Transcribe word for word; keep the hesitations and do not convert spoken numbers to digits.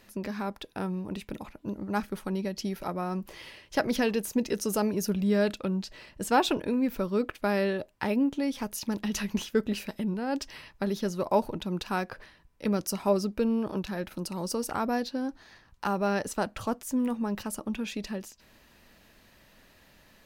gehabt ähm, und ich bin auch nach wie vor negativ, aber ich habe mich halt jetzt mit ihr zusammen isoliert und es war schon irgendwie verrückt, weil eigentlich hat sich mein Alltag nicht wirklich verändert, weil ich ja so auch unterm Tag immer zu Hause bin und halt von zu Hause aus arbeite, aber es war trotzdem nochmal ein krasser Unterschied halt